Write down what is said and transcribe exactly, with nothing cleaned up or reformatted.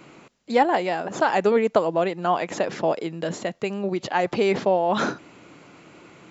ya lah ya so I don't really talk about it now except for in the setting which I pay for